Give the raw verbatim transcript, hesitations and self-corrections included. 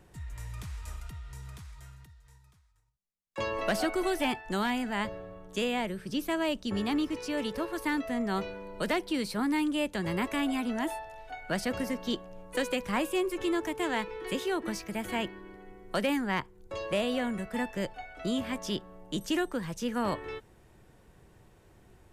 和食御膳のあえは ジェイアール 藤沢駅南口より徒歩さんぷんの小田急湘南ゲートななかいにあります。和食好き、そして海鮮好きの方はぜひお越しください。お電話 ゼロよんろくろく にーはち いちろくはちご